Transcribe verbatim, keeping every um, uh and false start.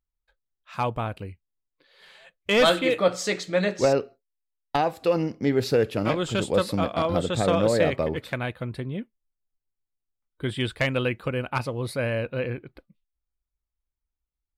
How badly? If well, you... you've got six minutes. Well, I've done my research on it. I was just, it was I, I was just sort of saying, about. Can I continue? Because you was kind of like cut in as I was. Uh, uh,